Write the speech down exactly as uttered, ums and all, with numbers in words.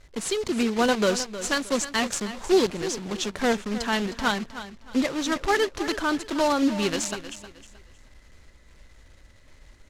It seemed to be one of those senseless acts of hooliganism which occur from time to time, and it was reported to the constable on the Bevis side.